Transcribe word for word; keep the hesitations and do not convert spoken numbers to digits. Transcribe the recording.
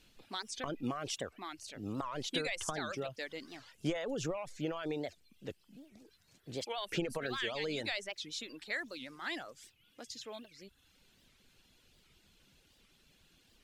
Monster? Un- monster. Monster. Monster. You guys starved up there, didn't you? Yeah, it was rough. You know, I mean, the, the just well, peanut butter and jelly. You and... guys actually shooting caribou, you might have. Let's just roll into Z.